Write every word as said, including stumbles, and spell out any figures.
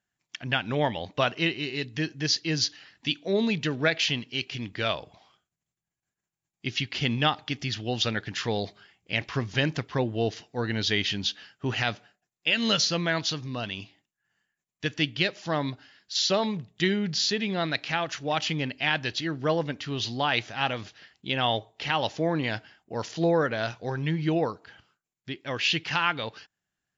not normal, but it, it, it this is the only direction it can go. If you cannot get these wolves under control and prevent the pro-wolf organizations who have endless amounts of money that they get from some dude sitting on the couch watching an ad that's irrelevant to his life out of, you know, California or Florida or New York or Chicago.